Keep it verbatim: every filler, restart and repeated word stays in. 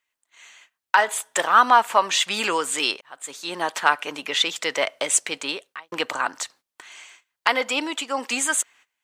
Als Drama vom Schwielowsee hat sich jener Tag in die Geschichte der S P D eingebrannt. Eine Demütigung dieses